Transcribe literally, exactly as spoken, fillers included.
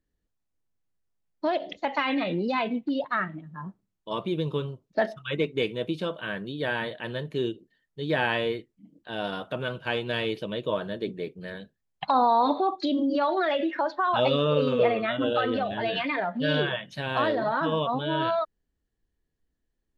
เฮ้ยสไตล์ไหนนิยายที่พี่อ่านนะคะอ๋อพี่เป็นคนสมัยเด็กๆเนี่ยพี่ชอบอ่านนิยายอันนั้นคือนิยายเอ่อกำลังภายในสมัยก่อนนะเด็กๆนะอ๋อพวกกิมยงอะไรที่เขาชอบเออไอไออะไรเออนะมังกรหยกอะไรอย่างนั้นน่ะเหรอใช่พี่ใช่อ๋อเหรอชอบอ๋อมาก